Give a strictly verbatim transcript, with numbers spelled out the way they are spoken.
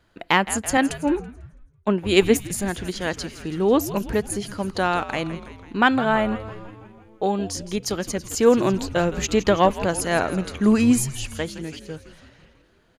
Ärztezentrum und wie ihr wisst, ist da natürlich relativ viel los und plötzlich kommt da ein Mann rein und geht zur Rezeption und, äh, besteht darauf, dass er mit Louise sprechen möchte.